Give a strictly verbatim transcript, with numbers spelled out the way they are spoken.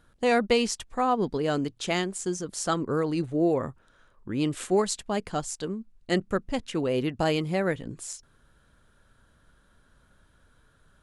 They are based probably on the chances of some early war, reinforced by custom and perpetuated by inheritance.